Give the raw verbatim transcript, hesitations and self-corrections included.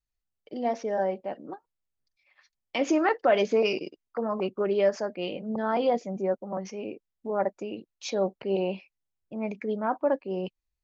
La ciudad eterna. En sí me parece como que curioso que no haya sentido como ese fuerte choque en el clima porque